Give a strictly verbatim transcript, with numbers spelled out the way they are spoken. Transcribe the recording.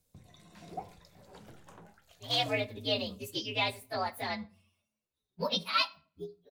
Hammer at the beginning. Just get your guys' thoughts on what we got.